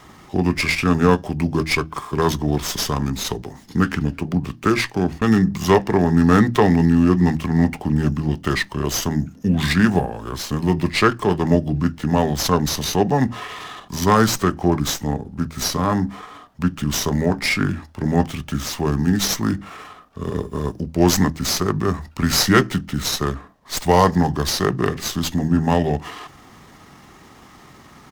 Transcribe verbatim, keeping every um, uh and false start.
hodaćeš jedan jako dugačak razgovor sa samim sobom. Nekima to bude teško, meni zapravo ni mentalno ni u jednom trenutku nije bilo teško. Ja sam uživao, ja sam jedva dočekao da mogu biti malo sam sa sobom. Zaista je korisno biti sam, biti u samoći, promotriti svoje misli, upoznati sebe, prisjetiti se stvarnoga sebe, jer svi smo mi malo